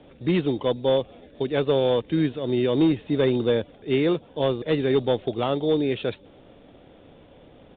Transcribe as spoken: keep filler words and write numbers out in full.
Bízunk abba, hogy ez a tűz, ami a mi szíveinkbe él, az egyre jobban fog lángolni, és ezt